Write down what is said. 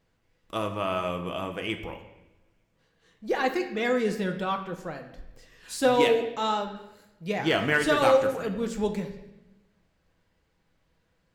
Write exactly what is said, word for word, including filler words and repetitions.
of uh, of April. Yeah, I think Mary is their doctor friend. So, yeah, um, yeah, yeah, Mary's so, their doctor friend, which we'll get.